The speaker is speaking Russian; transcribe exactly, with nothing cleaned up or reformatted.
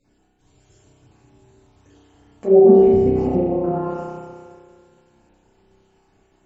Помощь психолога.